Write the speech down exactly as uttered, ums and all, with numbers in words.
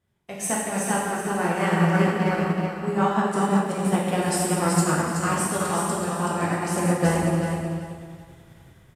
Except myself for who I am right now. We all have don't have things that get us through our times. I still talk to my father every single day.